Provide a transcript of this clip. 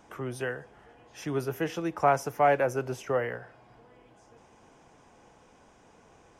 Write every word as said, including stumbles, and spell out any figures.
cruiser. She was officially classified as a destroyer.